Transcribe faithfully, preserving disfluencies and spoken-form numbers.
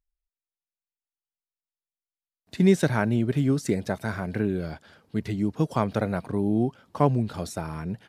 ที่นี่สถานีวิทยุเสียงจากทหารเรือวิทยุเพื่อความตระหนักรู้ข้อมูลข่าวสาร